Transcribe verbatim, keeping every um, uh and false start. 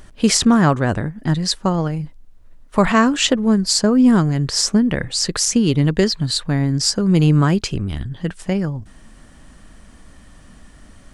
He smiled, rather, at his folly. For how should one so young and slender succeed in a business wherein so many mighty men had failed?